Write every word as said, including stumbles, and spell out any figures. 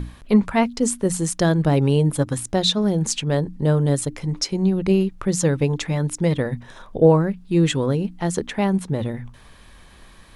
In practice, this is done by means of a special instrument known as a continuity-preserving transmitter, or usually as a transmitter.